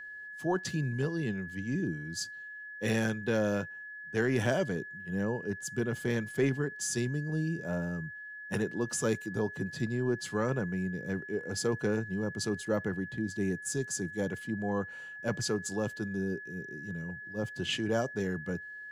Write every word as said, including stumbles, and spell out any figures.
fourteen million views, and uh, there you have it. You know, it's been a fan favorite seemingly, um, and it looks like they'll continue its run. I mean, Ahsoka, new episodes drop every Tuesday at six. They've got a few more episodes left in the, uh, you know, left to shoot out there, but